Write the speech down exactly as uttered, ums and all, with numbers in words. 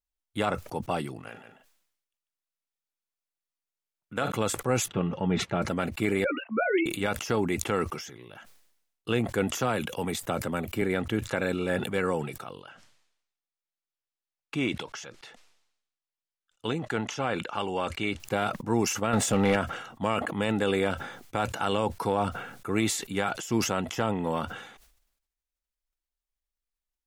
Jarkko Pajunen. Douglas Preston omistaa tämän kirjan Mary ja Jodie Turkisille. Lincoln Child omistaa tämän kirjan tyttärelleen Veronicalle. Kiitokset. Lincoln Child haluaa kiittää Bruce Swansonia, Mark Mendelia, Pat Alokoa, Chris ja Susan Changoa